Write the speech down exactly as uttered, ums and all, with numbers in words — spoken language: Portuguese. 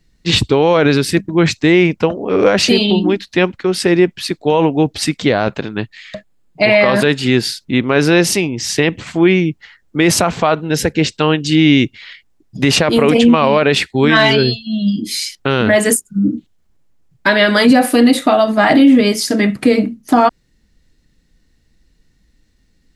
de histórias, eu sempre gostei, então eu achei por Sim, muito tempo que eu seria psicólogo ou psiquiatra, né? Por é, causa disso. E, mas assim, sempre fui meio safado nessa questão de deixar para a última entendi. hora as coisas. Mas, Ah, mas assim, a minha mãe já foi na escola várias vezes também, porque falava